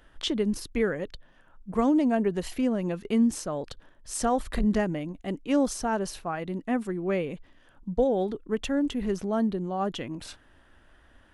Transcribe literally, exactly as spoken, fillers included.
wretched in spirit, groaning under the feeling of insult, self-condemning, and ill-satisfied in every way, Bold returned to his London lodgings.